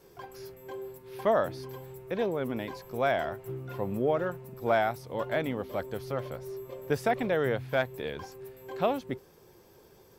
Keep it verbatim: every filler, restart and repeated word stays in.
First, it eliminates glare from water, glass, or any reflective surface. The secondary effect is colors become